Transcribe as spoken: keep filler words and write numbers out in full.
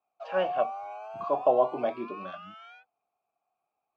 ใช่ครับก็เพราะว่าคุณแม็กอยู่ตรงนั้น